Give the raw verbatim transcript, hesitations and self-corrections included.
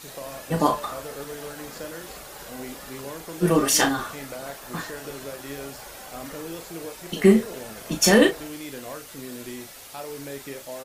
やば。うろうろしたな。行く？行っちゃう？